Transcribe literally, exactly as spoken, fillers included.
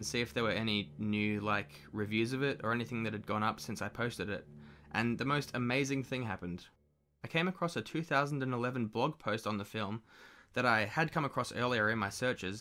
and see if there were any new like reviews of it or anything that had gone up since I posted it. And the most amazing thing happened. I came across a two thousand eleven blog post on the film that I had come across earlier in my searches,